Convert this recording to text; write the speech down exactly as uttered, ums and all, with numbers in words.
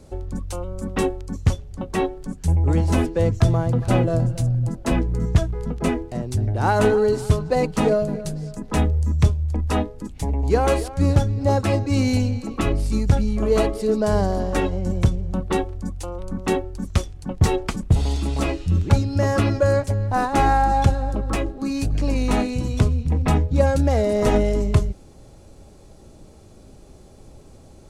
Respect my color, and I respect yours. Yours could never be superior to mine. Remember how we clean your mess.